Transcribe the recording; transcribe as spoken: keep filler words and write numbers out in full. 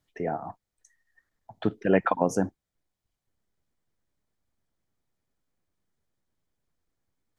a, a tutte le cose.